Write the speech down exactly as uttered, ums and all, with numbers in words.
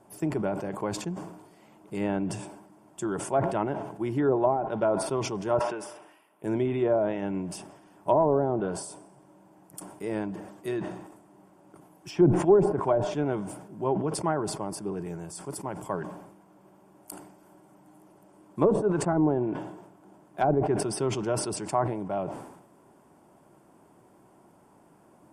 think about that question and to reflect on it. We hear a lot about social justice in the media and all around us, and it should force the question of, well, what's my responsibility in this? What's my part? Most of the time when advocates of social justice are talking about